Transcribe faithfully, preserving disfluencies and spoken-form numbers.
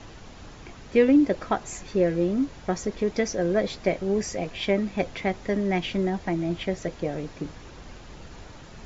During the court's hearing, prosecutors alleged that Wu's actions had threatened national financial security.